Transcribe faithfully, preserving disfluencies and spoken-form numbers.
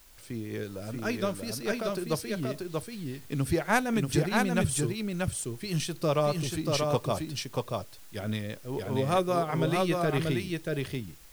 في الآن أيضا في سياقات إضافية إضافية إنه في عالم الجريمة نفسه الجريمة نفسه في انشطارات وفي انشقاقات في انشقاقات يعني وهذا عملية تاريخية